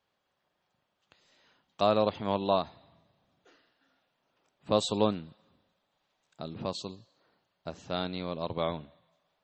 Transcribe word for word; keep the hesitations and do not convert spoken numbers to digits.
قال رحمه الله: فصل. الفصل الثاني والأربعون.